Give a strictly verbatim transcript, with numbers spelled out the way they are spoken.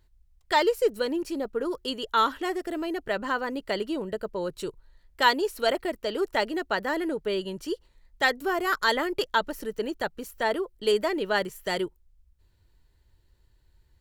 కలిసి ధ్వనించినప్పుడు ఇది ఆహ్లాదకరమైన ప్రభావాన్ని కలిగి ఉండకపోవచ్చు, కానీ స్వరకర్తలు తగిన పదాలను ఉపయోగించి, తద్వారా అలాంటి అపశృతిని తప్పిస్తారు లేదా నివారిస్తారు.